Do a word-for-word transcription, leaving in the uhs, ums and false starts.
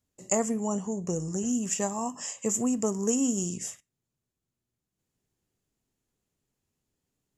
Everyone who believes, y'all, if we believe,